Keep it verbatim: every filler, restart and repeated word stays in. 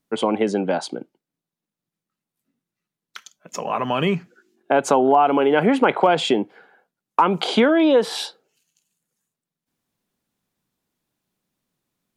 on his investment. That's a lot of money. That's a lot of money. Now, here's my question. I'm curious.